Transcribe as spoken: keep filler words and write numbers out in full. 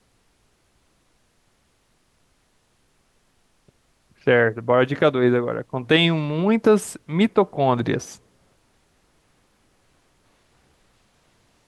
Certo, bora dica dois agora. Contém muitas mitocôndrias.